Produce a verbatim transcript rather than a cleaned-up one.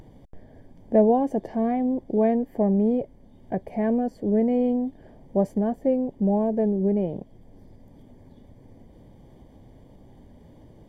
There was a time when for me a Camus whinnying was nothing more than whinnying.